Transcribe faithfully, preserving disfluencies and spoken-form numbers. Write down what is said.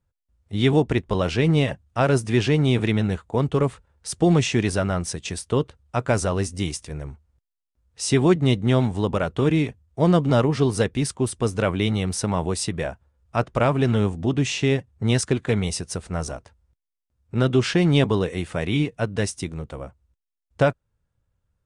Его предположение о раздвижении временных контуров с помощью резонанса частот оказалось действенным. Сегодня днем в лаборатории он обнаружил записку с поздравлением самого себя, отправленную в будущее несколько месяцев назад. На душе не было эйфории от достигнутого. Так